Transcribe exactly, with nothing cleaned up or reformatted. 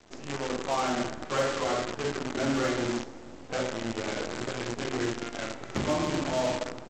you will find characterized different membranes that the uh, synthetic liquids have function of